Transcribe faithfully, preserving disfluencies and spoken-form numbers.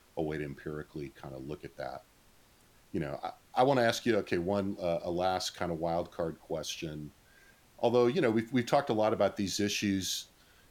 a way to empirically kind of look at that. You know, I, I want to ask you, okay, one, uh, a last kind of wild card question. Although, you know, we've, we've talked a lot about these issues,